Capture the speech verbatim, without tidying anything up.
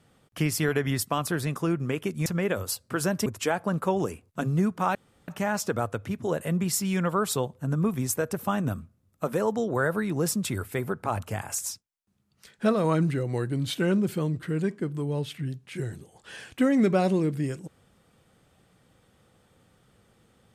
K C R W sponsors include Make It Tomatoes, presenting with Jacqueline Coley, a new podcast about the people at N B C Universal and the movies that define them. Available wherever you listen to your favorite podcasts. Hello, I'm Joe Morgenstern, the film critic of the Wall Street Journal. During the Battle of the Atlantic,